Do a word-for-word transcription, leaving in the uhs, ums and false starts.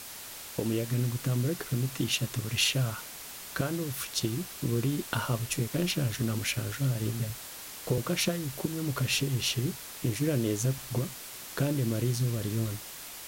Omuyaga nigutambura kilomita ishatu buri shaaha kandi obufuki buri aha bucweka nshanju na mushanju ahari igana. Kwonka shaaha ikumi omu kasheeshe enjura neeza kugwa kandi emare eizooba ryona.